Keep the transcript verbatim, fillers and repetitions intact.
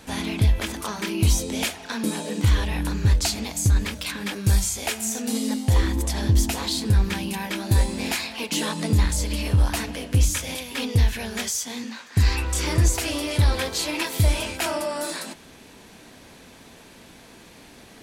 Battered it with all of your spit. I'm rubbing powder on my chin. It's on account of my zits. I'm in the bathtub, splashing on my yard while I knit. You're dropping acid here while I babysit. You never listen. Ten speed on a churn of fake gold.